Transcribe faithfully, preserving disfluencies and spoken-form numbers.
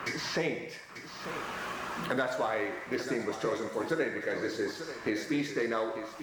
saint. And that's why this theme was chosen for today, because this is his feast day. Now,